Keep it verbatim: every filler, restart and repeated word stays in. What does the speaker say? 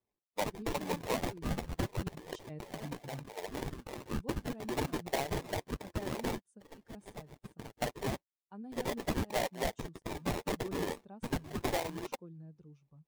Вот Вероника Алексеевна, такая умница и красавица. Она явно питает мои чувства, более страстная, чем школьная дружба.